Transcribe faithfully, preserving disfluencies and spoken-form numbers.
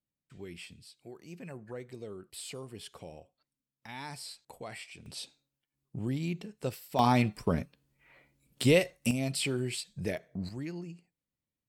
situations, or even a regular service call, ask questions. Read the fine print. Get answers that really